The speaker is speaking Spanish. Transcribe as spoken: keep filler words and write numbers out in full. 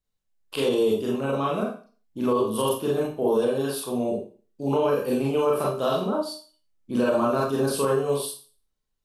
que tiene una hermana y los dos tienen poderes como uno, ve- el niño ve fantasmas y la hermana tiene sueños